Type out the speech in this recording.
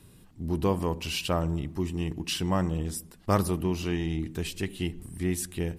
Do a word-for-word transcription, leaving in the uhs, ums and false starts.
budowy oczyszczalni i później utrzymania jest bardzo duży i te ścieki wiejskie